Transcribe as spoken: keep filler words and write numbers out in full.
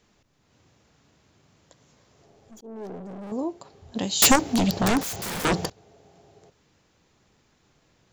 демиург налог расчет девятнадцатый год